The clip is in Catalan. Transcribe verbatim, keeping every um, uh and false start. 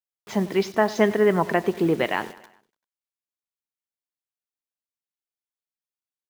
centrista Centre Democràtic Liberal.